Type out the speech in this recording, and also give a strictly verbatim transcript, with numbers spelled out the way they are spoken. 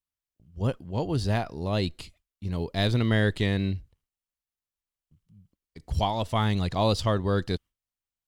what what was that like, you know, as an American, qualifying, like all this hard work to